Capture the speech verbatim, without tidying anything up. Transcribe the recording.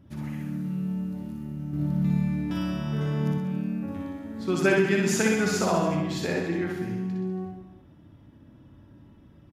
So as they begin to sing this song and you stand to your feet,